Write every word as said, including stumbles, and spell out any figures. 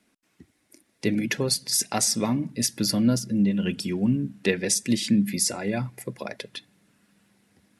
Der Mythos des Aswang ist besonders in den Regionen der westlichen Visayas verbreitet.